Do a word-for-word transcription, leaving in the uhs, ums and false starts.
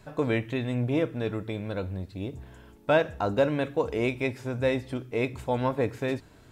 आपको weight training भी अपने रूटीन में रखनी चाहिए, पर अगर मेरे को एक एक्सरसाइज एक फॉर्म ऑफ एक्सरसाइज